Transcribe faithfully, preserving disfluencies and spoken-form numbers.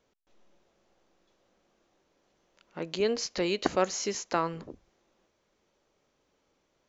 агент стоит фарсистан